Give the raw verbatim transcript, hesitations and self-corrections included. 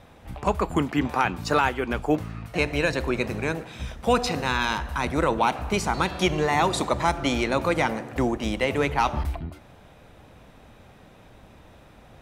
พบกับคุณพิมพันธ์ ชลายนคุปเทปนี้เราจะคุยกันถึงเรื่องโภชนาอายุรวัตรที่สามารถกินแล้วสุขภาพดีแล้วก็ยังดูดีได้ด้วยครับ